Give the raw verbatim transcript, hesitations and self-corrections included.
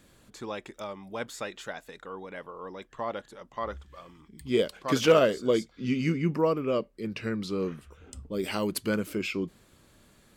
to like um, website traffic or whatever, or like product uh, product. Um, yeah, because Jai, like you, you you brought it up in terms of like how it's beneficial